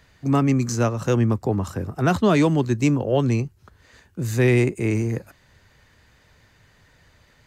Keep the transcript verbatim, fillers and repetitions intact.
דוגמה ממגזר אחר, ממקום אחר. אנחנו היום מודדים עוני, ו...